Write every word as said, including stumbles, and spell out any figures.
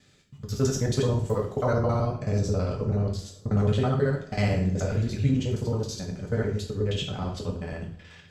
So this is going for quite a while as uh, when I was when I was younger, and uh, he's a huge influence and a very inspirational also, and